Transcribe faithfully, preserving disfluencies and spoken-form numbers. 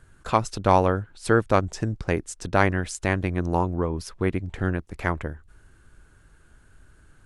Cost a dollar, served on tin plates to diners standing in long rows waiting turn at the counter.